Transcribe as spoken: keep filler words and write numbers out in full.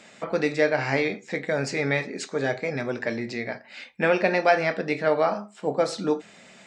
आपको दिख जाएगा हाई फ्रिक्वेंसी इमेज, इसको जाके इनेबल कर लीजिएगा। इनेबल करने के बाद यहाँ पे दिख रहा होगा फोकस लूप,